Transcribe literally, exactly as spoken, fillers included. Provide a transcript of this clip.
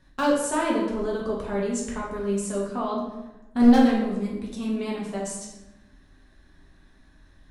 Outside of political parties properly so called, another movement became manifest.